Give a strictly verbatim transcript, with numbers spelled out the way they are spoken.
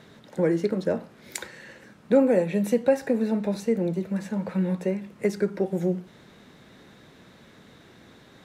On va laisser comme ça. Donc voilà, je ne sais pas ce que vous en pensez, donc dites-moi ça en commentaire. Est-ce que pour vous,